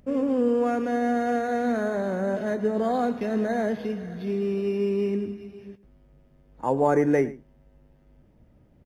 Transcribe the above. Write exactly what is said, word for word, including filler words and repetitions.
وما أدراك ما سجين அவ்வாறில்லை